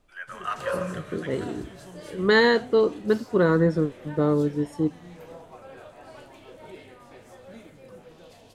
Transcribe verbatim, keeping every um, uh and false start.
तो आप क्या सुनते हो तो म्यूजिक? भाई मैं तो मैं तो पुराने सुनता हूँ जैसे